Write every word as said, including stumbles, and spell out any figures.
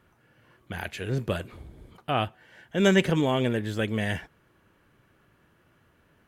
matches, but uh, and then they come along and they're just like, meh.